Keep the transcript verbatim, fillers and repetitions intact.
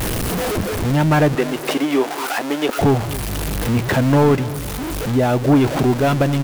nyamara demetiriyo amenye ko nikanori yaguye ku rugamba